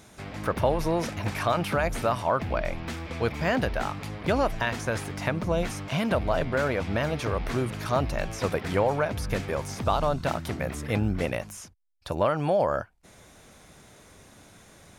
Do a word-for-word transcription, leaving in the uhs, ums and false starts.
Proposals and contracts the hard way. With PandaDoc, you'll have access to templates and a library of manager-approved content so that your reps can build spot-on documents in minutes. To learn more,